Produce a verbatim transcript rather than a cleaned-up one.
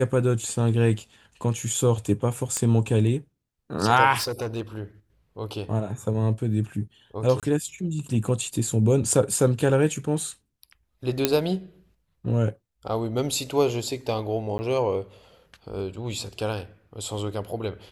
Cappadoce, c'est un grec. Quand tu sors, t'es pas forcément calé. Ça t'a Ah! ça t'a déplu. Ok, Voilà, ça m'a un peu déplu. ok. Alors que là, si tu me dis que les quantités sont bonnes, ça, ça me calerait, tu penses? Les deux amis? Ouais. Ah oui, même si toi, je sais que t'es un gros mangeur, euh, euh, oui, ça te calerait, euh, sans aucun problème.